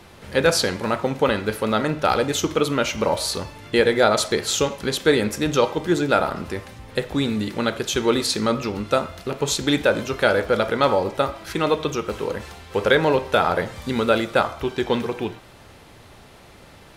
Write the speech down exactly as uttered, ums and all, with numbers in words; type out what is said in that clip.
ed è sempre una componente fondamentale di Super Smash Bros. E regala spesso le esperienze di gioco più esilaranti. È quindi una piacevolissima aggiunta la possibilità di giocare per la prima volta fino ad otto giocatori. Potremo lottare in modalità tutti contro tutti